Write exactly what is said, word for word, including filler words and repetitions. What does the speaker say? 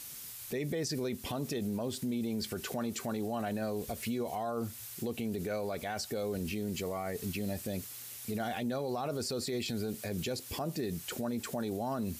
they basically punted most meetings for twenty twenty-one. I know a few are looking to go, like ASCO in June, July, June, I think. You know, I know a lot of associations have just punted twenty twenty-one